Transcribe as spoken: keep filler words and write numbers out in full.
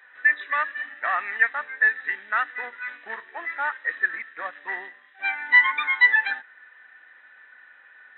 Nishmas gan yatat ezinato kurunka eselidoto.